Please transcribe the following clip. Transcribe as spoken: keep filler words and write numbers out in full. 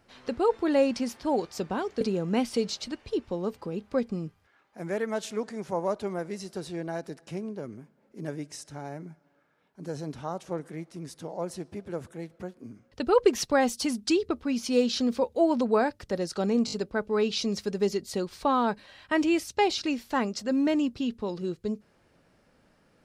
The Pope relayed his thoughts about the video message to the people of Great Britain. I'm very much looking forward to my visit to the United Kingdom in a week's time, and I send heartfelt greetings to all the people of Great Britain. The Pope expressed his deep appreciation for all the work that has gone into the preparations for the visit so far, and he especially thanked the many people who've been